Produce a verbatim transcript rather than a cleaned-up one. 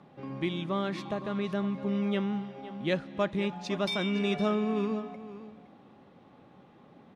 बिल्वाष्टकमिदं पुण्यं यः पठेच्छिव सन्निधौ